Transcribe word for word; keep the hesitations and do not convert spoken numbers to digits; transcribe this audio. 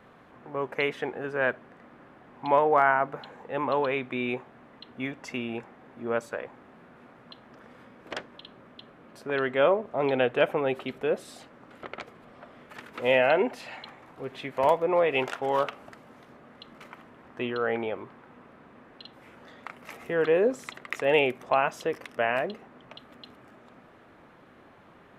Location is at Moab, M O A B U T, U S A. So there we go. I'm going to definitely keep this. And, what you've all been waiting for, the uranium. Here it is. It's in a plastic bag.